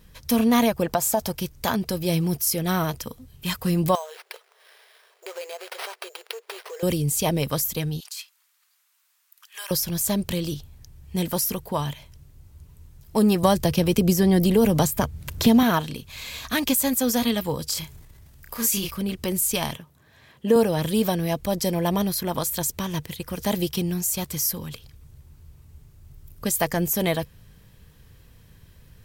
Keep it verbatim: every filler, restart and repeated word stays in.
tornare a quel passato che tanto vi ha emozionato, vi ha coinvolto, dove ne avete fatti di tutti i colori insieme ai vostri amici. Loro sono sempre lì, nel vostro cuore. Ogni volta che avete bisogno di loro basta chiamarli, anche senza usare la voce. Così, con il pensiero, loro arrivano e appoggiano la mano sulla vostra spalla per ricordarvi che non siete soli. Questa canzone racconta